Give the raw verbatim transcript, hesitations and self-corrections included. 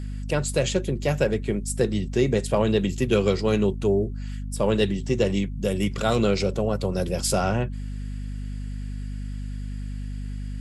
Quand tu t'achètes une carte avec une petite habilité, ben, tu peux avoir une habilité de rejoindre un autre tour. Tu vas avoir une habilité d'aller, d'aller prendre un jeton à ton adversaire.